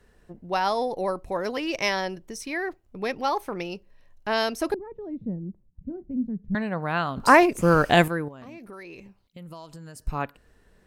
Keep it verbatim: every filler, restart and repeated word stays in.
well or poorly, and this year went well for me. Um, so congratulations. I feel like things are turning around I, for everyone. I agree. Involved in this podcast.